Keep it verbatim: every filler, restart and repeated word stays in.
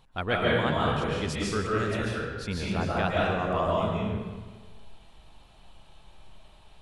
I reckon my question gets the first answer, seeing as I've got the drop on you.